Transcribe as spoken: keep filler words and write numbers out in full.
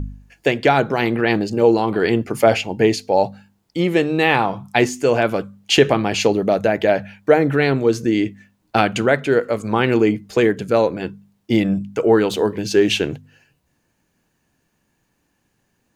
Thank God Brian Graham is no longer in professional baseball. Even now, I still have a chip on my shoulder about that guy. Brian Graham was the uh, director of minor league player development in the Orioles organization.